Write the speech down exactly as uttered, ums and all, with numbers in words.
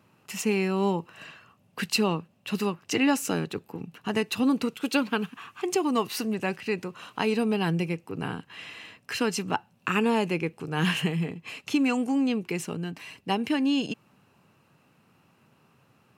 드세요. 그쵸? 저도 찔렸어요, 조금. 아, 네, 저는 도전 한 적은 없습니다. 그래도, 아, 이러면 안 되겠구나. 그러지 마, 않아야 되겠구나. 김용국님께서는 남편이